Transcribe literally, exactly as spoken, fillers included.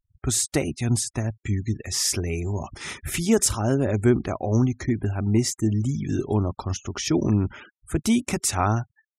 på stadions, der er bygget af slaver. fireogtredive af hvem der oven i købet har mistet livet under konstruktionen, fordi Qatar